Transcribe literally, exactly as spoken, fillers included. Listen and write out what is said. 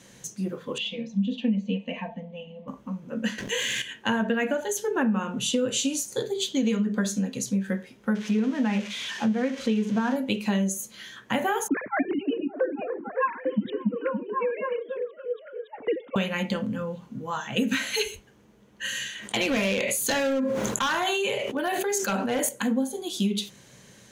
Beautiful shoes. I'm just trying to see if they have the name on them. Uh, but I got this from my mom. She she's literally the only person that gives me for perfume, and I I'm very pleased about it because I've asked and I don't know why. Anyway, so I when I first got this, I wasn't a huge